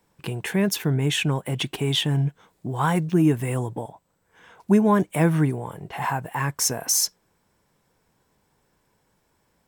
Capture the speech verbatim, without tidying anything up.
making transformational education widely available. We want everyone to have access.